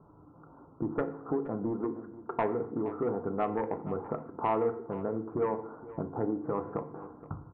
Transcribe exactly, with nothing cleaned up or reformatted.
Besides food and beverage outlets, it also has a number of massage parlours and manicure and pedicure shops.